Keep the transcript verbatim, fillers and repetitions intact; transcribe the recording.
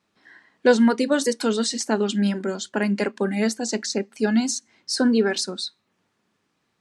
Los motivos de estos dos Estados miembros para interponer estas excepciones son diversos.